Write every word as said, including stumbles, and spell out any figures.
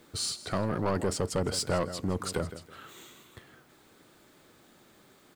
tolerant. Well, I guess outside of stouts, milk stouts.